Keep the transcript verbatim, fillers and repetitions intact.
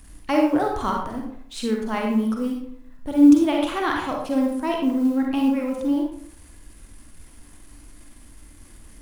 "I will, Papa," she replied meekly, "but indeed I cannot help feeling frightened when you are angry with me."